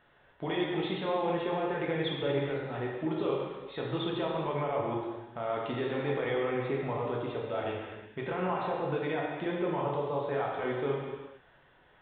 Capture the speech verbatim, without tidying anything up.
पुढे कृषी सेवा वनसेवा त्या ठिकाणी सुद्धा एक आहे. पुढचं शब्दसूची आपण बघणार आहोत की ज्याच्यामध्ये पर्यावरण हे एक महत्त्वाचे शब्द आहेत. मित्रांनो, अशा पद्धतीने अत्यंत महत्त्वाचं असं अकरावीचं